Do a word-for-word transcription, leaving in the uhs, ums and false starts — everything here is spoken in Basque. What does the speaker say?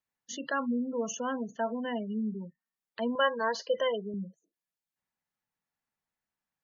Musika mundu osoan ezaguna egin du, hainbat nahasketa eginez.